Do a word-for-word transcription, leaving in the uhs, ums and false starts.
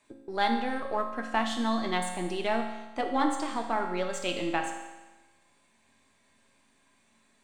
lender, or professional in Escondido that wants to help our real estate investment.